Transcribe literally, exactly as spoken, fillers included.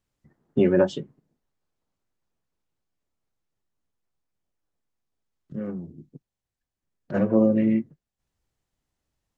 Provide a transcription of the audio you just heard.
有名だし。うん。なるほどね。